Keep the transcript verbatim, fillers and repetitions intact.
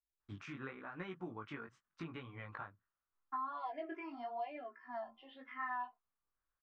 喜剧类啦。那一部我就有进电影院看。哦，那部电影我也有看，就是他